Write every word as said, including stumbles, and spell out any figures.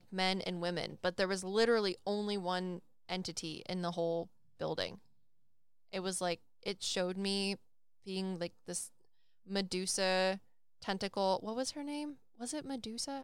men and women, but there was literally only one entity in the whole building. It was like, it showed me being like this Medusa tentacle. What was her name? Was it Medusa?